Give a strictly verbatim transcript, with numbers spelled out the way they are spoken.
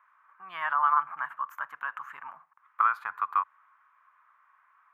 nie je relevantné v podstate pre tú firmu. Presne toto.